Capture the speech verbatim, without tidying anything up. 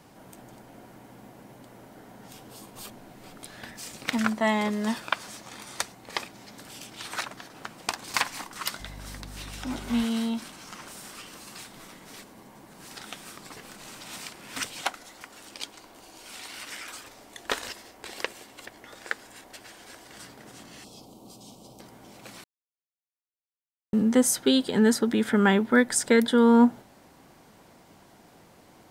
And then let me this week, and this will be for my work schedule.